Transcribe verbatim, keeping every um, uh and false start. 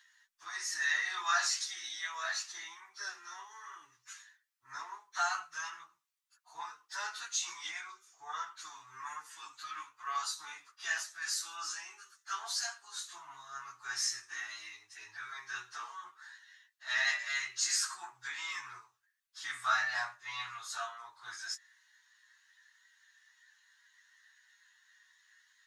Pois é, eu acho que eu acho que ainda não não tá dando co- tanto dinheiro quanto num futuro próximo aí, porque as pessoas ainda estão se acostumando com essa ideia, entendeu? Ainda estão é, é, descobrindo que vale a pena usar uma coisa assim.